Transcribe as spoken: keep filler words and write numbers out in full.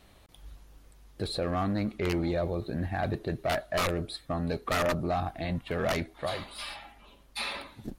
The surrounding area was inhabited by Arabs from the Karablah and Jaraif tribes.